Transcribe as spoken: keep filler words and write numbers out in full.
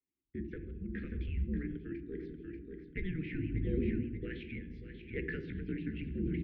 It's someone would come to you for in the first place, in the first place. And it'll show you, and it'll show you the questions that customers are searching for.